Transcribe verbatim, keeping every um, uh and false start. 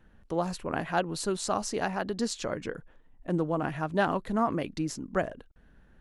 The last one I had was so saucy I had to discharge her, and the one I have now cannot make decent bread."